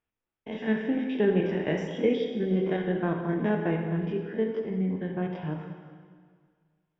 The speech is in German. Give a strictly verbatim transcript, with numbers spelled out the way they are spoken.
Etwa fünf Kilometer östlich mündet der River Rhondda bei Pontypridd in den River Taff.